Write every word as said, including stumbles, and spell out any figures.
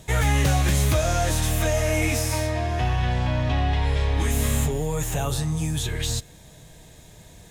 Its first phase with four thousand users.